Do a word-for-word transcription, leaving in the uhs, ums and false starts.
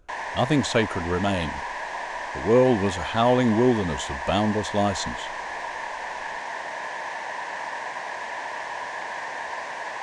Nothing sacred remained. The world was a howling wilderness of boundless license.